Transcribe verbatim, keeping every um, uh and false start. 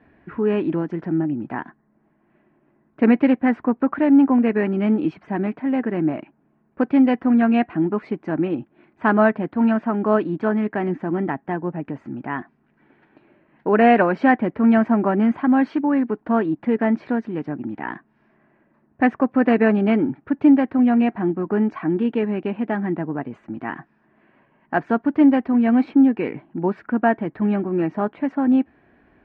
후에 이루어질 전망입니다. 드미트리 페스코프 크렘린 공대변인은 이십삼일 텔레그램에 푸틴 대통령의 방북 시점이 삼월 대통령 선거 이전일 가능성은 낮다고 밝혔습니다. 올해 러시아 대통령 선거는 삼월 십오일부터 이틀간 치러질 예정입니다. 페스코프 대변인은 푸틴 대통령의 방북은 장기 계획에 해당한다고 말했습니다. 앞서 푸틴 대통령은 십육일 모스크바 대통령궁에서 최선희